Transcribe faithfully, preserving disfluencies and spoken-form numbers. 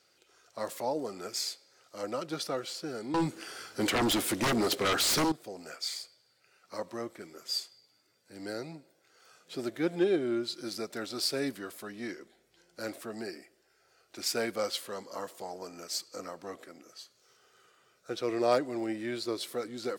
Our fallenness, our, not just our sin in terms of forgiveness, but our sinfulness, our brokenness. Amen? So the good news is that there's a Savior for you and for me to save us from our fallenness and our brokenness. And so tonight when we use those use that